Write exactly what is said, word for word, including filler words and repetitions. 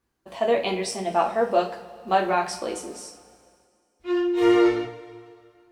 with Heather Anderson about her book, Mud Rocks Blazes.